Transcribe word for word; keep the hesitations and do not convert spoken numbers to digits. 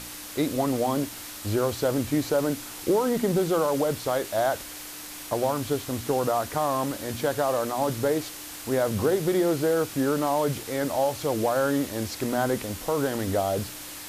eight one one, zero seven two seven, or you can visit our website at alarm system store dot com and check out our knowledge base. We have great videos there for your knowledge, and also wiring and schematic and programming guides.